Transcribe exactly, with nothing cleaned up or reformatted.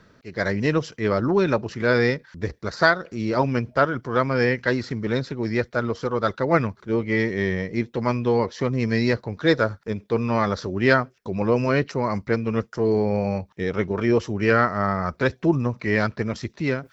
que Carabineros evalúe la posibilidad de desplazar y aumentar el programa de Calles Sin Violencia que hoy día está en los cerros de Talcahuano. Creo que eh, ir tomando acciones y medidas concretas en torno a la seguridad, como lo hemos hecho, ampliando nuestro eh, recorrido de seguridad a tres turnos que antes no existía,